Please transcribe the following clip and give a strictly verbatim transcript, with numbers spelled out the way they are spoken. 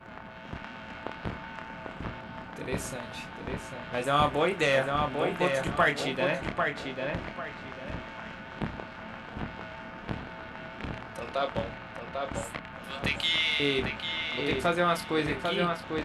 Interessante, interessante. Mas é uma boa ideia, é uma boa um ideia. Ponto de partida, né? Ponto de partida, né? De partida, né? Então tá bom, então tá bom. Vou ter que, ter que, vou ter que fazer umas coisas aqui, fazer umas coisas